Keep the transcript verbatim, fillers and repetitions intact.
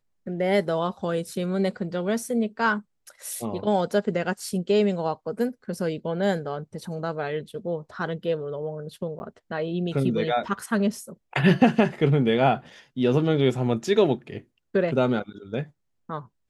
근데 너가 거의 질문에 근접을 했으니까 어, 이건 어차피 내가 진 게임인 것 같거든? 그래서 이거는 너한테 정답을 알려주고 다른 게임으로 넘어가는 게 좋은 것 같아. 나 이미 그럼 기분이 내가 팍 상했어. 그러면 내가 이 여섯 명 중에서 한번 찍어볼게. 그 그래. 다음에 알려줄래? 어.